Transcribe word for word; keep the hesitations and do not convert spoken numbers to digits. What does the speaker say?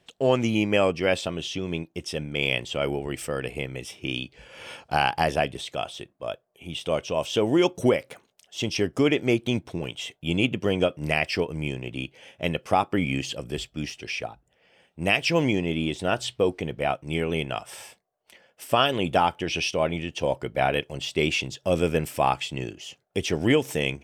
On the email address, I'm assuming it's a man, so I will refer to him as he uh, as I discuss it. But he starts off, so real quick, since you're good at making points, you need to bring up natural immunity and the proper use of this booster shot. Natural immunity is not spoken about nearly enough. Finally, doctors are starting to talk about it on stations other than Fox News. It's a real thing,